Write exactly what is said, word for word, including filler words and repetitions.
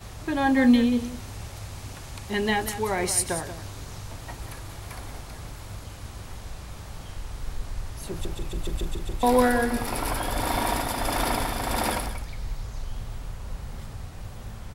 but underneath, and that's where I start. Forward.